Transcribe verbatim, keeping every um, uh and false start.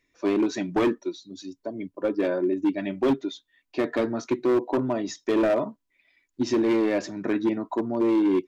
fue de los envueltos, no sé si también por allá les digan envueltos, que acá es más que todo con maíz pelado y se le hace un relleno como de